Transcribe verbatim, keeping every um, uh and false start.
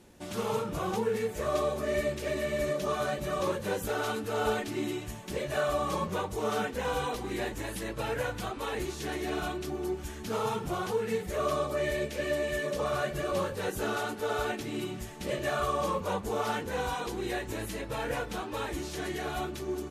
Kama ulivyowekewa nyota za angani, ninaomba Bwana uyajaze baraka maisha yangu. Kama ulivyowekewa nyota za angani, ninaomba Bwana uyajaze baraka maisha yangu.